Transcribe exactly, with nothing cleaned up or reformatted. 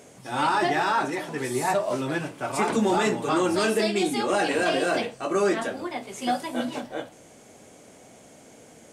Ah, ya, déjate pelear, por lo menos está raro. Si es tu momento, vamos, vamos. No, no el del niño. Dale, dale, dale. Aprovechalo. Apúrate, si la otra es niña.